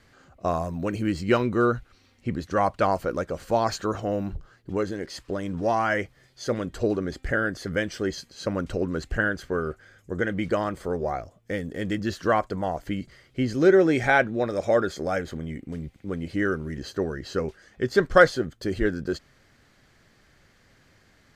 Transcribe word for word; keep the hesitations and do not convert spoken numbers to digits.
Um, when he was younger, he was dropped off at like a foster home. It wasn't explained why. Someone told him his parents, eventually someone told him his parents were, were going to be gone for a while. And, and they just dropped him off. He, he's literally had one of the hardest lives when you, when you, when you hear and read his story. So it's impressive to hear that this